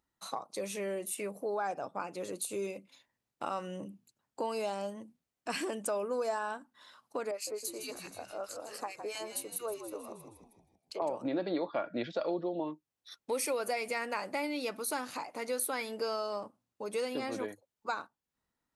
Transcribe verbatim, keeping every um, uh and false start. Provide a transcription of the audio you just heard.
好，就是去户外的话，就是去，嗯，公园走路呀，或者是去海呃和海边去坐一坐，这哦，种。你那边有海，你是在欧洲吗？不是我在加拿大，但是也不算海，它就算一个，我觉得应该是湖对不对？吧。